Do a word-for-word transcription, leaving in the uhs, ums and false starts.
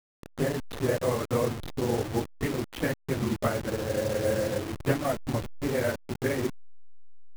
ho l'orso un pochino scetto by the general atmosphere today.